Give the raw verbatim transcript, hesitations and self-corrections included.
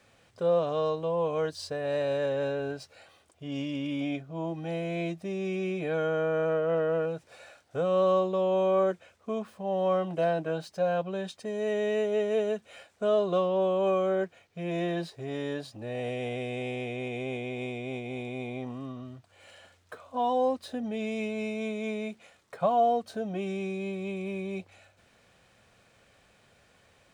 The Lord says, He who made the earth, the Lord who formed and established it, the Lord is his name. Call to me, call to me,